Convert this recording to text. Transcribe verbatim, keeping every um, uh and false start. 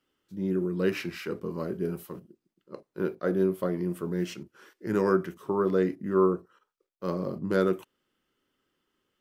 need a relationship of identify, uh, identifying information in order to correlate your uh, medical